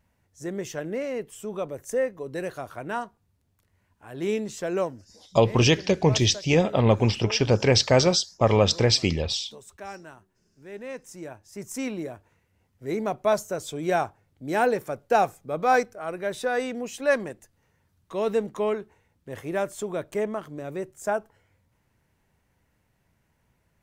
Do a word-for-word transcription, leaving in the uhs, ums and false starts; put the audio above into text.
זה משנה את סוג הבצק או דרך ההכנה? Alin, shalom. El projecte consistia en la construcció de tres cases per les tres filles. Toscana, Venezia, Sicilia. ואם הפסטה עשויה מאלף עד תף בבית, ההרגשה היא מושלמת. קודם כל, בחירת סוג הקמח מהווה צד